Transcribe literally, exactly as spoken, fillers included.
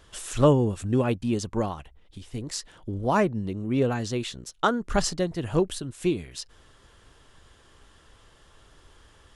Flow of new ideas abroad, he thinks, widening realizations, unprecedented hopes and fears.